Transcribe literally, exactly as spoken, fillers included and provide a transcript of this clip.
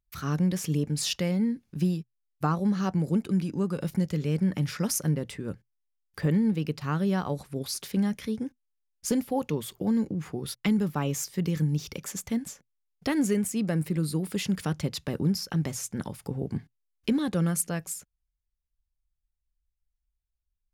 Fragen des Lebens stellen, wie warum haben rund um die Uhr geöffnete Läden ein Schloss an der Tür? Können Vegetarier auch Wurstfinger kriegen? Sind Fotos ohne U F Os ein Beweis für deren Nichtexistenz? Dann sind Sie beim Philosophischen Quartett bei uns am besten aufgehoben. Immer donnerstags